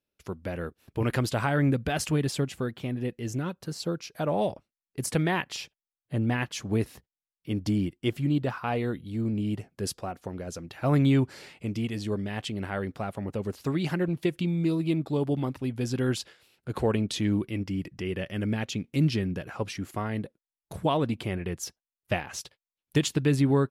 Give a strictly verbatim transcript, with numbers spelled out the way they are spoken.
for better. But when it comes to hiring, the best way to search for a candidate is not to search at all. It's to match and match with Indeed. If you need to hire, you need this platform, guys. I'm telling you, Indeed is your matching and hiring platform with over three hundred fifty million global monthly visitors, according to Indeed data, and a matching engine that helps you find quality candidates fast. Ditch the busy work